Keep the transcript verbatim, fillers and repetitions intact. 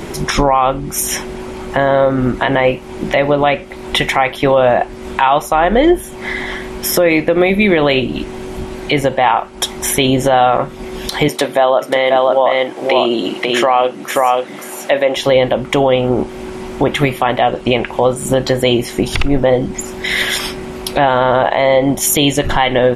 drugs, um, and they they were like to try cure Alzheimer's. So the movie really is about Caesar, his development, development what, what the, the drug, drugs eventually end up doing, which we find out at the end causes a disease for humans. Uh, and Caesar kind of